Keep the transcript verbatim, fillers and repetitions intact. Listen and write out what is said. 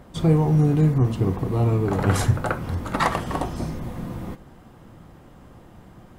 I'll tell you what I'm going to do, I'm just going to put that over there.